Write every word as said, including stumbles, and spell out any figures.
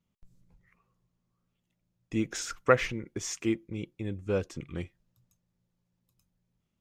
The expression escaped me inadvertently.